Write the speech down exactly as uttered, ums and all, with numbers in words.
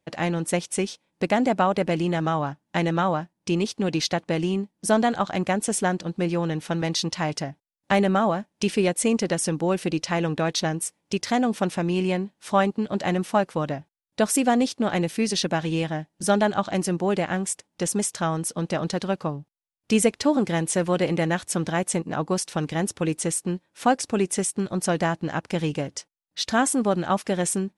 neunzehnhunderteinundsechzig begann der Bau der Berliner Mauer, eine Mauer, die nicht nur die Stadt Berlin, sondern auch ein ganzes Land und Millionen von Menschen teilte. Eine Mauer, die für Jahrzehnte das Symbol für die Teilung Deutschlands, die Trennung von Familien, Freunden und einem Volk wurde. Doch sie war nicht nur eine physische Barriere, sondern auch ein Symbol der Angst, des Misstrauens und der Unterdrückung. Die Sektorengrenze wurde in der Nacht zum dreizehnten August von Grenzpolizisten, Volkspolizisten und Soldaten abgeriegelt. Straßen wurden aufgerissen,